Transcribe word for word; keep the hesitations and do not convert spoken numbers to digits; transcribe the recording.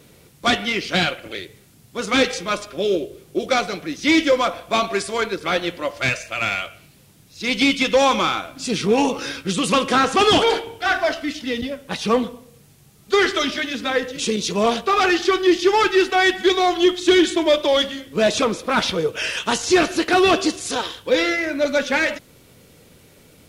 под ней жертвы. Вызывайтесь в Москву. Указом президиума вам присвоено звание профессора. Сидите дома. Сижу, жду звонка. Звонок. Ну, как ваше впечатление? О чем? Да вы что, еще не знаете? Еще ничего? Товарищ, он ничего не знает, виновник всей суматохи. Вы о чем спрашиваю? А сердце колотится. Вы назначаете...